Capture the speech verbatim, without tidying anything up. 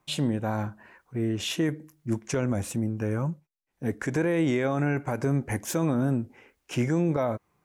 십니다. 우리 십육 절 말씀인데요. 그들의 예언을 받은 백성은 기근과